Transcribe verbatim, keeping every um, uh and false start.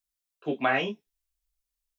ถูกไหม